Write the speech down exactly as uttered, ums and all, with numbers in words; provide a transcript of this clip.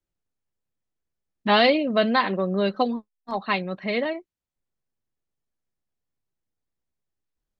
Đấy, vấn nạn của người không học hành nó thế đấy.